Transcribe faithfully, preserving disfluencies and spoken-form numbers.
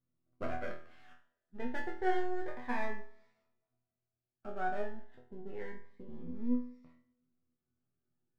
This episode has a lot of weird scenes.